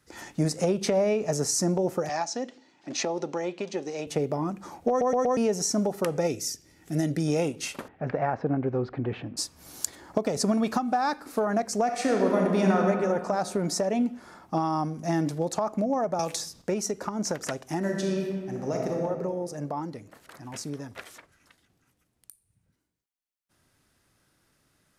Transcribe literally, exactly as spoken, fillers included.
Use H A as a symbol for acid and show the breakage of the H A bond, or, or, or B as a symbol for a base, and then B H as the acid under those conditions. Okay, so when we come back for our next lecture, we're going to be in our regular classroom setting, um, and we'll talk more about basic concepts like energy and molecular orbitals and bonding, and I'll see you then.